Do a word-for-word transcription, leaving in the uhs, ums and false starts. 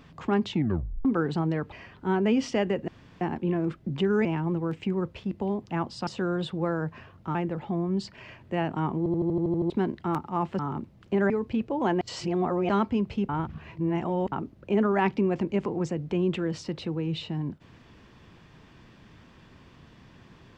crunchy numbers on their. Uh, they said that uh, you know during down there were fewer people outside. Officers were uh, in their homes. That uh, uh, office uh, interview people and you know, stopping people uh, and uh, interacting with them if it was a dangerous situation.